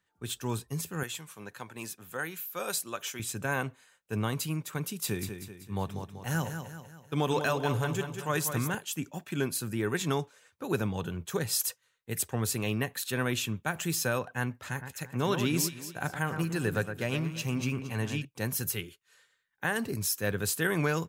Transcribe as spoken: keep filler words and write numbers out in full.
which draws inspiration from the company's very first luxury sedan, the nineteen twenty-two Model L. The Model L one hundred tries to match the opulence of the original, but with a modern twist. It's promising a next-generation battery cell and pack technologies that apparently deliver game-changing energy density. And instead of a steering wheel,